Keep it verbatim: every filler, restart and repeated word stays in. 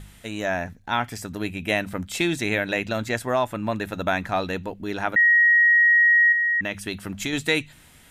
A uh, artist of the week again from Tuesday here in Late Lunch. Yes, we're off on Monday for the bank holiday, but we'll have it next week from Tuesday.